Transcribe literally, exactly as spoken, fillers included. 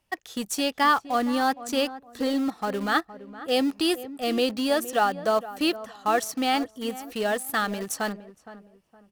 खिचिएका अन्य चेक फिल्महरूमा Empties, Amadeus र the fifth horseman is fear सामेल छन्।